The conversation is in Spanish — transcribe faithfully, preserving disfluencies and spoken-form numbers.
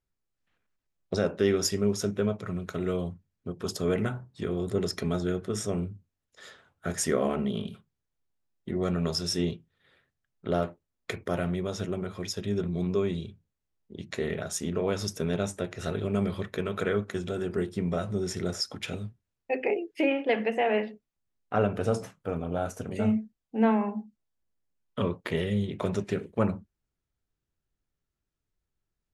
O sea, te digo, sí me gusta el tema, pero nunca lo me he puesto a verla. Yo de los que más veo, pues son acción y, y bueno, no sé si la que para mí va a ser la mejor serie del mundo y, y que así lo voy a sostener hasta que salga una mejor que no creo, que es la de Breaking Bad. No sé si la has escuchado. Ok, sí, la empecé a ver. Ah, la empezaste, pero no la has terminado. Sí, no, Ok, ¿y cuánto tiempo? Bueno,